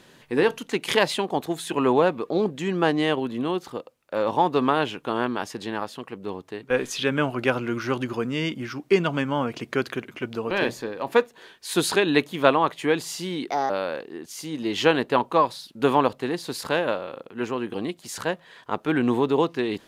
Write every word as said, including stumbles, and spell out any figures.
Et d'ailleurs, toutes les créations qu'on trouve sur le web ont, d'une manière ou d'une autre, euh, rend hommage quand même à cette génération Club Dorothée. Bah, si jamais on regarde le joueur du grenier, il joue énormément avec les codes Club Dorothée. Ouais, en fait, ce serait l'équivalent actuel si, euh, si les jeunes étaient encore devant leur télé, ce serait euh, le joueur du grenier qui serait un peu le nouveau Dorothée.